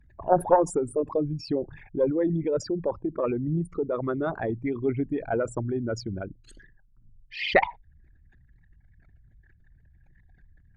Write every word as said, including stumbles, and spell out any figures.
En France, sans transition, la loi immigration portée par le ministre Darmanin a été rejetée à l'Assemblée nationale. Chais.